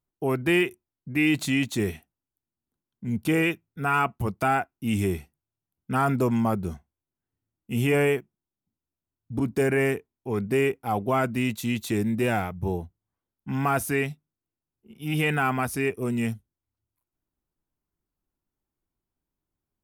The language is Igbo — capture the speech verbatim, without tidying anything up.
ụdị dị iche iche nke na-apụta ìhè na ndụ mmadụ. Ihe butere ụdị àgwà dị iche iche ndị a bụ mmasị, ihe na-amasị onye.